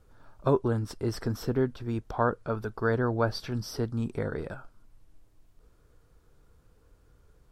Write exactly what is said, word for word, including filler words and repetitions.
Oatlands is considered to be part of the Greater Western Sydney area.